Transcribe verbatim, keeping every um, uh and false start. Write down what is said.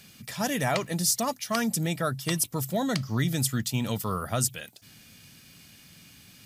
cut it out and to stop trying to make our kids perform a grievance routine over her husband.